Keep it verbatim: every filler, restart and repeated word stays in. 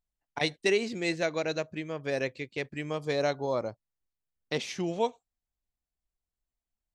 Aí três meses agora da primavera, que que é primavera agora? É chuva,